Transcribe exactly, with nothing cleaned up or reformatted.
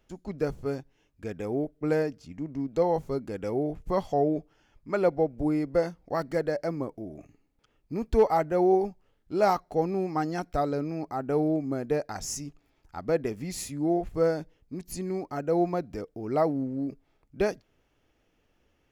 sukudeƒe geɖewo kple dziɖuɖu dɔwɔƒe geɖewo ƒe xɔwo mele bɔbɔe be woage ɖe eme o. Nuto aɖewo lé akɔnu manyatalenu aɖewo me ɖe asi abe ɖevi siwo ƒe ŋutinu aɖewo mede o la wuwu ɖe